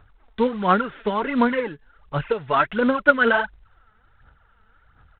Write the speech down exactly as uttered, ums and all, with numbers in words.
तो माणूस सॉरी म्हणेल असं वाटलं नव्हतं मला.